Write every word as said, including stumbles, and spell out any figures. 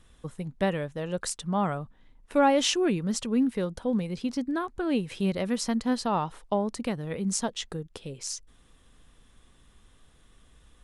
will think better of their looks tomorrow, for I assure you Mister Wingfield told me that he did not believe he had ever sent us off altogether in such good case.